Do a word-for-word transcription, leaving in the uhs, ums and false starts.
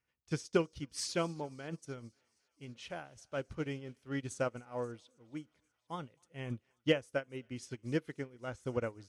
to still keep some momentum in chess by putting in three to seven hours a week on it. And yes, that may be significantly less than what I was